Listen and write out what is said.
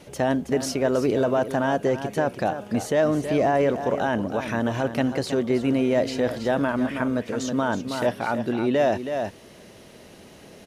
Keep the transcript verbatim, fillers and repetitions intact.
tan درسiga laba iyo labaatanaad ee kitaabka Nisaa'un fi aaya al-Qur'aan waxaana halkan ka soo jeedinaya Sheekh Jaamac Maxamed Cusmaan Sheekh Cabdul Ilaah